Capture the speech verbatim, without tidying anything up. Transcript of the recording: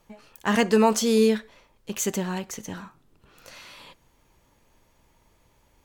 Arrête de mentir, et cetera, et cetera.